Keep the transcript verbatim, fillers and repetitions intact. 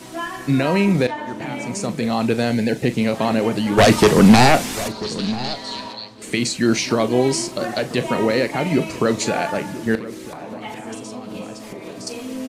knowing that you're passing something on to them and they're picking up on it whether you like it or not, like it or not, face your struggles a, a different way. Like, how do you approach that? Like, you're